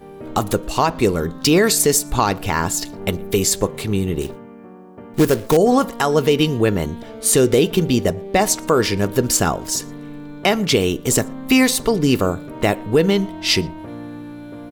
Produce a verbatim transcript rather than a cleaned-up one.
of the popular Dear Sis podcast and Facebook community, with a goal of elevating women so they can be the best version of themselves. M J is a fierce believer that women should